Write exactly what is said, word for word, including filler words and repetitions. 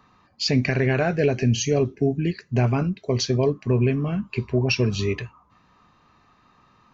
S'encarregarà de l'atenció al públic davant qualsevol problema que puga sorgir.